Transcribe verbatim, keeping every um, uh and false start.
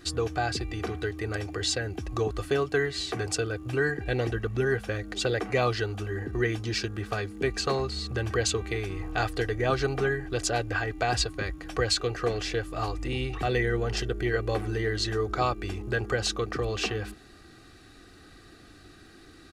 the opacity to thirty-nine percent. Go to filters, then select blur, and under the blur effect, select Gaussian blur. Radius should be five pixels, then press OK. After the Gaussian blur, let's add the high pass effect. Press Control Shift Alt E. A layer one should appear above layer zero copy, then press Control Shift